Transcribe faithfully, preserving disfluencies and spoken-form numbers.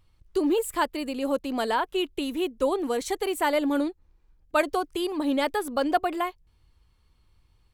तुम्हीच खात्री दिली होती मला की टीव्ही दोन वर्षं तरी चालेल म्हणून, पण तो तीन महिन्यांतच बंद पडलाय!